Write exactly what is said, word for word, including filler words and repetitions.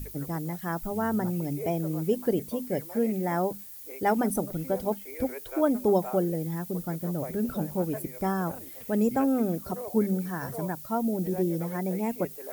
เหมือนกันนะคะเพราะว่ามันเหมือนเป็นวิกฤตที่เกิดขึ้นแล้วแล้วมันส่งผลกระทบทุกท่วนตัวคนเลยนะคะคุณกรกนกเรื่องของโควิด สิบเก้า วันนี้ต้องขอบคุณค่ะสำหรับข้อมูลดีๆนะคะในแง่กฎ